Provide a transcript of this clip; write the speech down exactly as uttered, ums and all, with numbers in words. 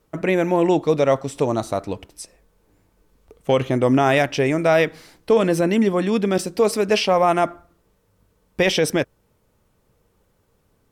Na primjer, moj Luka udara oko sto na sat loptice. Forehandom najjače i onda je to nezanimljivo ljudima jer se to sve dešava na pet šest metara.